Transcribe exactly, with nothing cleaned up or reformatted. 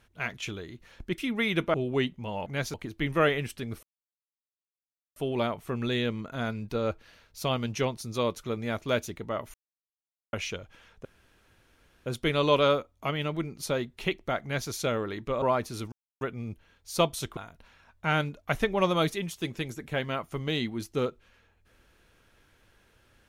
actually. But if you read about all week, Mark, it's been very interesting, the fallout from Liam and uh, Simon Johnson's article in The Athletic about pressure. There's been a lot of, I mean, I wouldn't say kickback necessarily, but writers have written subsequent. And I think one of the most interesting things that came out for me was that